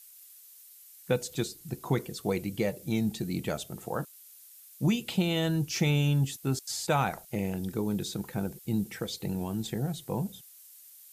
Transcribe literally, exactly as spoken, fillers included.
That's just the quickest way to get into the adjustment for it. We can change the style and go into some kind of interesting ones here, I suppose.